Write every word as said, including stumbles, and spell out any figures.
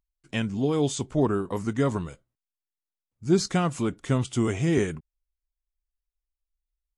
and loyal supporter of the government. This conflict comes to a head